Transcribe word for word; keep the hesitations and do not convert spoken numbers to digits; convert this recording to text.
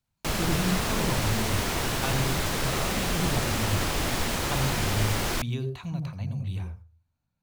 बियो थांना थानाय नंलिया।